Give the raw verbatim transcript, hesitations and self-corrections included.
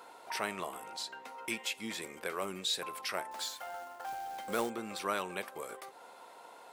train lines, each using their own set of tracks. Melbourne's rail network